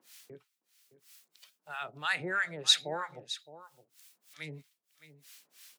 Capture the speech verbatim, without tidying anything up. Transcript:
Uh, my hearing is horrible. I mean, I mean.